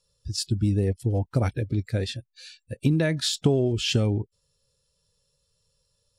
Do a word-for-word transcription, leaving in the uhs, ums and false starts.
It's to be there for C R U T application. The index, store, show,